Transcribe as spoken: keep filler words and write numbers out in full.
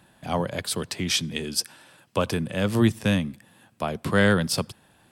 Our exhortation is, but in everything, by prayer and supplication,